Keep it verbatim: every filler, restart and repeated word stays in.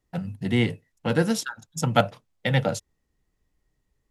Jadi waktu itu sempat ini kok